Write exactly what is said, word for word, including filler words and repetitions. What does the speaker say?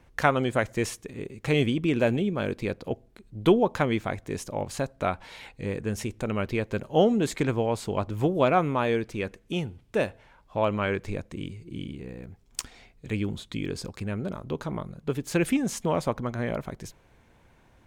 kan de ju faktiskt, kan ju vi bilda en ny majoritet, och då kan vi faktiskt avsätta eh, den sittande majoriteten om det skulle vara så att våran majoritet inte har majoritet i, i eh, regionstyrelse och i nämnderna. Då kan man, då, så det finns några saker man kan göra faktiskt.